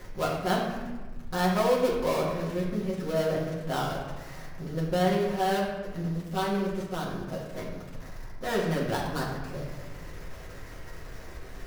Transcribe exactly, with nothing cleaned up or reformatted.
Welcome. I hold that God has written his will in the stars, and in the burning herbs, and in the signing of the sun, such things. There is no black magic here.